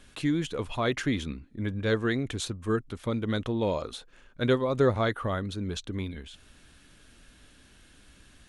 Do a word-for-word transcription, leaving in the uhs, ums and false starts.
accused of high treason in endeavoring to subvert the fundamental laws, and of other high crimes and misdemeanors.